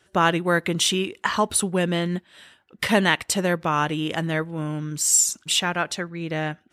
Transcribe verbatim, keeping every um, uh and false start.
body work, and she helps women connect to their body and their wombs. Shout out to Rita.